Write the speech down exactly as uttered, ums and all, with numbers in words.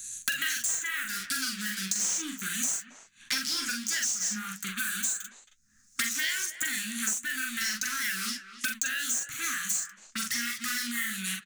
But now Spider didn't really pursue things, and even this is not the worst. The whole thing has been in my diary for days past without my knowing it.